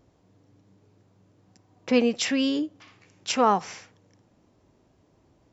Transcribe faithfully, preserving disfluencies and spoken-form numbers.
twenty three twelve